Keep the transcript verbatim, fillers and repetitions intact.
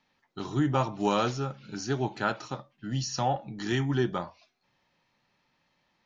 Rue Barboise, zéro quatre, huit cents Gréoux-les-Bains